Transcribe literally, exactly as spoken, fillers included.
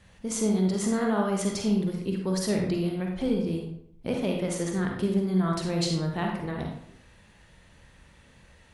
This end is not always attained with equal certainty and rapidity, if Apis is not given in alteration with Aconite.